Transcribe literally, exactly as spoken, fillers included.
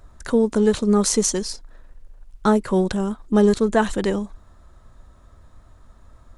called the little Narcissus. I called her my little Daffodil.